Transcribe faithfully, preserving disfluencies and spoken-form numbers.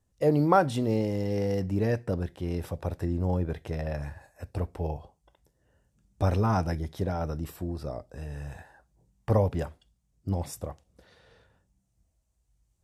È un'immagine diretta perché fa parte di noi, perché è troppo parlata, chiacchierata, diffusa, eh, propria, nostra.